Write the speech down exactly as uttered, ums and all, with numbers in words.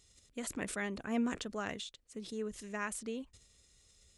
"Yes, my friend, I am much obliged," said he with vivacity.